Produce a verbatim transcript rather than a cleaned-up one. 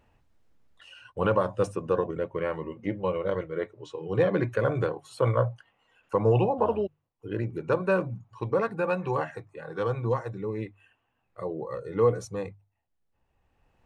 ونبعت ناس تتدرب هناك ونعمل ونجيب ميه ونعمل مراكب وصل ونعمل الكلام ده، وخصوصا فموضوع اه. برضو غريب جدا. ده ده خد بالك ده بند واحد، يعني ده بند واحد اللي هو ايه، او اللي هو الاسماك.